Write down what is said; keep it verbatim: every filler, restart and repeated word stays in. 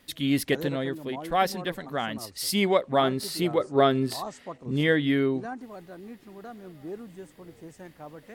skis, get to know your fleet, try some different grinds, see what runs, see what runs near you.